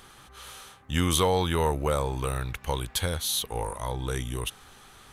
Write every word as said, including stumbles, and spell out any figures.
Use all your well-learned politesse, or I'll lay your